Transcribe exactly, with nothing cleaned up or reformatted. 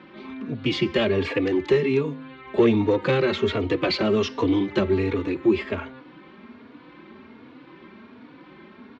visitar el cementerio o invocar a sus antepasados con un tablero de Ouija.